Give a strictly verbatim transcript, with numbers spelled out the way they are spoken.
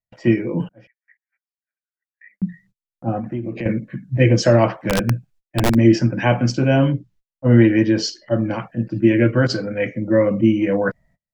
too. Um, people can they can start off good, and then maybe something happens to them, or maybe they just are not meant to be a good person, and they can grow and be a worse